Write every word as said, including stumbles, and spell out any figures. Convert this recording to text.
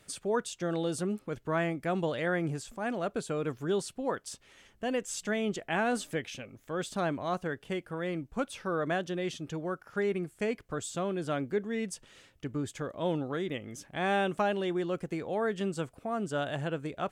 Sports journalism, with Bryant Gumbel airing his final episode of Real Sports. Then it's strange as fiction. First-time author Kate Corain puts her imagination to work creating fake personas on Goodreads to boost her own ratings. And finally, we look at the origins of Kwanzaa ahead of the upcoming